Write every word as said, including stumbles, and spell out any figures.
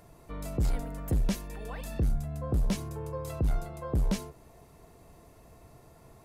Jimmy the boy.